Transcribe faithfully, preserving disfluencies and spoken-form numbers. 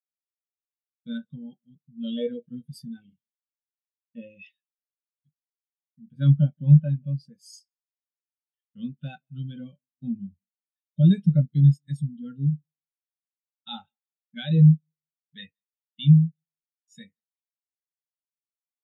Suenas como un violero profesional. Eh, empecemos con las preguntas entonces. Pregunta número uno. ¿Cuál de estos campeones es un Yordle? A. Garen. B. Teemo. C.